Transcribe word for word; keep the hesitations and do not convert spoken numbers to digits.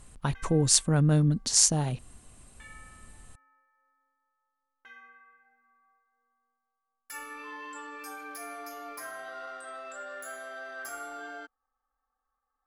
I pause for a moment to say.